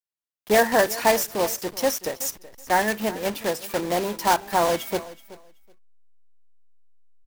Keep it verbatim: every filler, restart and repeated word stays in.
Gerhardt's high school statistics garnered him interest from many top college football